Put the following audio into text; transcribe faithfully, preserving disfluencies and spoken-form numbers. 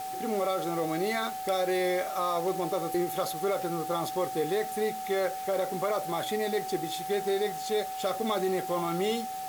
Primul oraș în România care a avut montată infrastructura pentru transport electric, care a cumpărat mașini electrice, biciclete electrice și acum din economii